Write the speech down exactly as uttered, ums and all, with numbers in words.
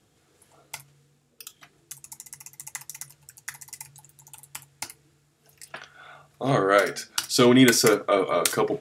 All right, so we need a, a, a couple